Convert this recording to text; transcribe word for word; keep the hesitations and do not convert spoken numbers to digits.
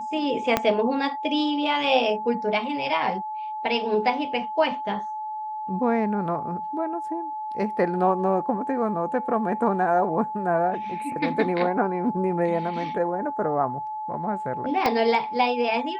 si, si hacemos una trivia de cultura general, preguntas y respuestas? Bueno, no, bueno, sí. Este, no, no, como te digo, no te prometo nada, bu- nada excelente, ni bueno, ni, ni medianamente bueno, pero vamos, vamos a hacerle. Bueno, la, la idea es